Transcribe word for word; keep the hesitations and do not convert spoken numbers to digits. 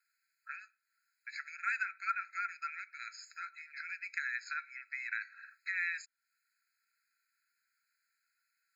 Eh? Dice, vorrei del pane al vero della pasta, in giuridichese vuol dire che